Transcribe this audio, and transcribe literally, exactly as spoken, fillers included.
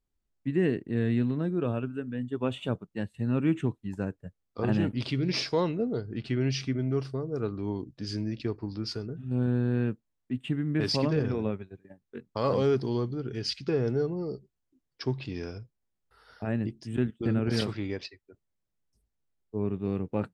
Bir de e, yılına göre harbiden bence başyapıt. Yani senaryo çok iyi zaten. Tabii canım, Hani iki bin üç falan değil mi? iki bin üç iki bin dört falan herhalde o dizinin ilk yapıldığı sene. e, iki bin bir Eski de falan bile yani. olabilir yani. Ben Ha tam evet, olabilir. Eski de yani ama çok iyi ya. aynen İlk güzel bir senaryo bölümler çok iyi yapmış. gerçekten. Doğru doğru. Bak